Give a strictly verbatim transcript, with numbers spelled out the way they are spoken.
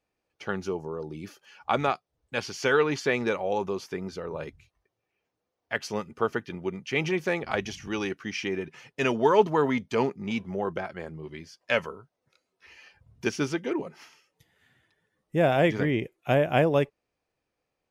turns over a leaf. I'm not necessarily saying that all of those things are like excellent and perfect and wouldn't change anything. I just really appreciated, in a world where we don't need more Batman movies ever, this is a good one. Yeah, I agree. I, I like